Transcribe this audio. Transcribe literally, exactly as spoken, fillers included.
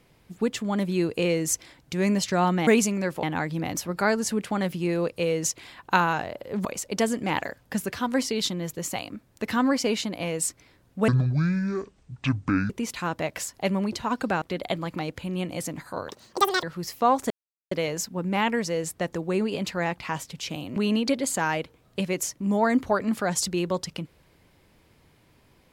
which one of you is doing the straw man, raising their voice in arguments, regardless of which one of you is uh, voice. It doesn't matter because the conversation is the same. The conversation is when, when we debate these topics and when we talk about it and like my opinion isn't heard. It doesn't matter whose fault it is. What matters is that the way we interact has to change. We need to decide if it's more important for us to be able to continue